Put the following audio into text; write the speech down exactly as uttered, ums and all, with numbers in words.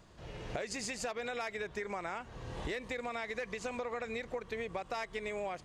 I C C ಸಭೆನಲ್ಲಿ ಆಗಿದೆ ತೀರ್ಮಾನ. ಏನು ತೀರ್ಮಾನ ಆಗಿದೆ? ಡಿಸೆಂಬರ್ ಒಳಗಡೆ ನೀರು ಕೊಡ್ತೀವಿ, ಭತ್ತ ಹಾಕಿ ನೀವು ಅಷ್ಟೇ